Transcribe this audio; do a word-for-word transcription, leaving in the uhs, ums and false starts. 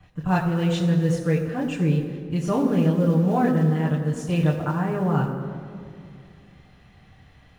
The population of this great country is only a little more than that of the state of Iowa.